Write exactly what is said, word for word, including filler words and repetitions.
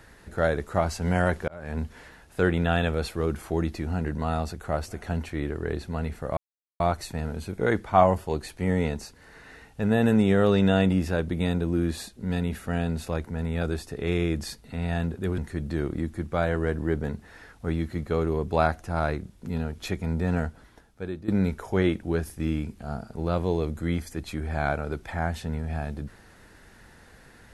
Right across America, and thirty-nine of us rode forty-two hundred miles across the country to raise money for Oxfam. It was a very powerful experience. And then in the early nineties, I began to lose many friends, like many others, to AIDS, and there was nothing you could do. You could buy a red ribbon, or you could go to a black tie, you know, chicken dinner, but it didn't equate with the uh, level of grief that you had or the passion you had to